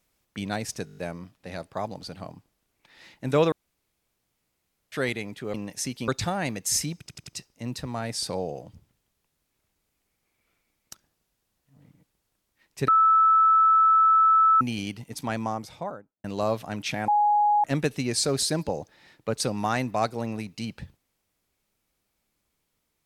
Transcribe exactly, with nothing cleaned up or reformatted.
be nice to them, they have problems at home. And though the frustrating to a seeking for time, it seeped into my soul. Today, need, it's my mom's heart and love I'm channeling. Empathy is so simple, but so mind-bogglingly deep.